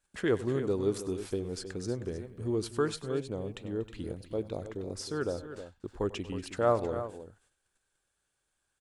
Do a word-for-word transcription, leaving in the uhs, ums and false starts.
tree of Lunda lives the famous Cazimbe, who was first made known to Europeans by Doctor Lacerda, the Portuguese traveler.